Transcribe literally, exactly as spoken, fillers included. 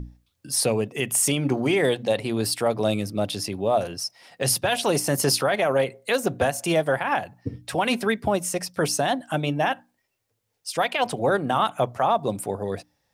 So it, it seemed weird that he was struggling as much as he was, especially since his strikeout rate, it was the best he ever had. twenty-three point six percent. I mean, that strikeouts were not a problem for Horse.